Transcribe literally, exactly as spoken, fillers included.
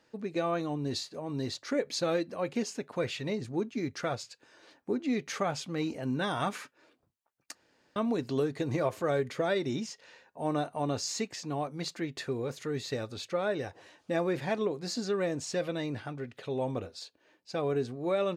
will be going on this on this trip. So I guess the question is, would you trust would you trust me enough? I'm with Luke and the Off-Road Tradies on a on a six-night mystery tour through South Australia. Now, we've had a look. This is around seventeen hundred kilometres, so it is well and